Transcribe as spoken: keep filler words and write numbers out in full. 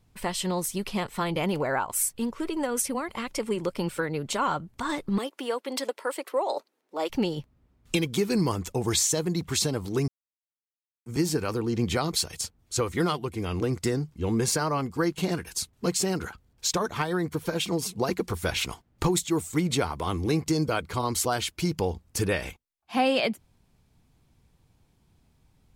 Professionals you can't find anywhere else, including those who aren't actively looking for a new job, but might be open to the perfect role, like me. In a given month, over seventy percent of LinkedIn visit other leading job sites. So if you're not looking on LinkedIn, you'll miss out on great candidates like Sandra. Start hiring professionals like a professional. Post your free job on linkedin dot com slash people today. Hey, it's